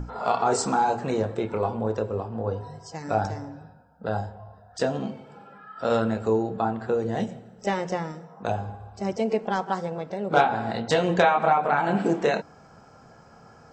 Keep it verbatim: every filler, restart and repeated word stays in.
ai smile kia bị bật môi từ bật môi và và chẳng này cô ban khơi nhảy cha cha và cha chẳng cái pra pra chẳng mày đấy luôn bà chẳng ca pra pra nó cứ tiện